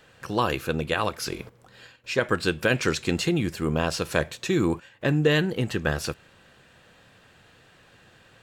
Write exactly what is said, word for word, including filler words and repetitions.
life in the galaxy. Shepard's adventures continue through Mass Effect two and then into Mass Effect